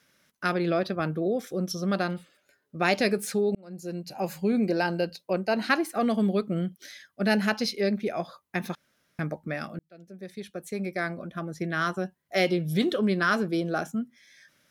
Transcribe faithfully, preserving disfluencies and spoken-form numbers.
Aber die Leute waren doof und so sind wir dann weitergezogen und sind auf Rügen gelandet. Und dann hatte ich es auch noch im Rücken. Und dann hatte ich irgendwie auch einfach keinen Bock mehr. Und dann sind wir viel spazieren gegangen und haben uns die Nase, äh, den Wind um die Nase wehen lassen.